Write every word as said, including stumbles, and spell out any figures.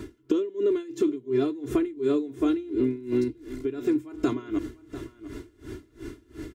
Todo el mundo me ha dicho que cuidado con Fanny, cuidado con Fanny, mmm, pero hacen falta manos.